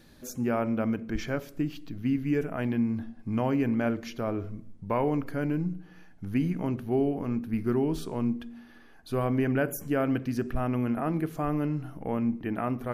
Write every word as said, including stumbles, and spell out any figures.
letzten Jahren damit beschäftigt, wie wir einen neuen Melkstall bauen können, wie und wo und wie groß. Und so haben wir im letzten Jahr mit diesen Planungen angefangen und den Antrag